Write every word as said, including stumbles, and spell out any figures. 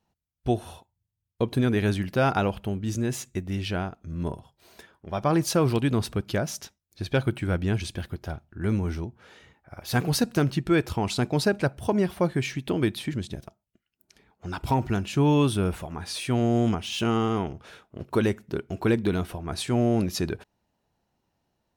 pour obtenir des résultats, alors ton business est déjà mort. On va parler de ça aujourd'hui dans ce podcast. J'espère que tu vas bien, j'espère que tu as le mojo. Euh, c'est un concept un petit peu étrange. C'est un concept, la première fois que je suis tombé dessus, je me suis dit, attends, on apprend plein de choses, euh, formation, machin, on, on collecte, de, on collecte de l'information, on essaie de...